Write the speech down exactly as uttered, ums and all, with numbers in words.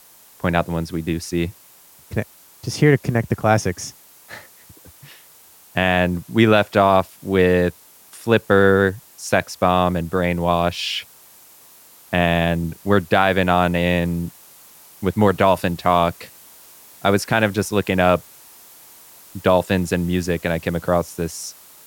point out the ones we do see. Just here to connect the classics. And we left off with Flipper, Sex Bomb, and Brainwash. And we're diving on in with more dolphin talk. I was kind of just looking up dolphins and music, and I came across this